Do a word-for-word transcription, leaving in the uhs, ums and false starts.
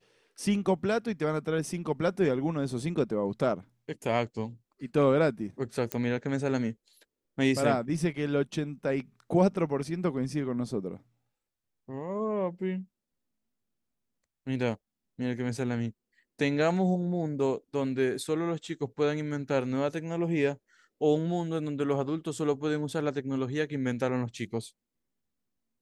cinco platos y te van a traer cinco platos y alguno de esos cinco te va a gustar. Exacto. Y todo gratis. Exacto, mira que me sale a mí. Me dice. Pará, dice que el ochenta y cuatro por ciento coincide con nosotros. Oh, pi. Mira, mira que me sale a mí. Tengamos un mundo donde solo los chicos puedan inventar nueva tecnología o un mundo en donde los adultos solo pueden usar la tecnología que inventaron los chicos.